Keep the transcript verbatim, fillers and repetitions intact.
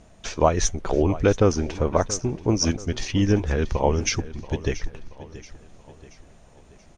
Die weißen Kronblätter sind verwachsen und sind mit vielen hellbraunen Schuppen bedeckt.